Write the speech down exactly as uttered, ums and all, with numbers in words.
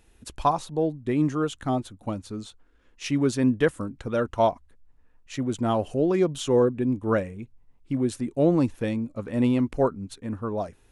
its possible dangerous consequences, she was indifferent to their talk. She was now wholly absorbed in Gray. He was the only thing of any importance in her life.